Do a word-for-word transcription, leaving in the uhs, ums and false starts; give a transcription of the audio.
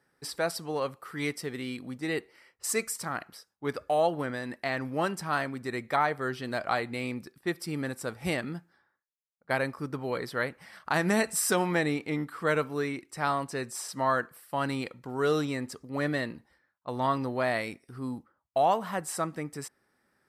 This festival of creativity, we did it six times with all women, and one time we did a guy version that I named fifteen minutes of him. Gotta include the boys, right? I met so many incredibly talented, smart, funny, brilliant women along the way who all had something to say.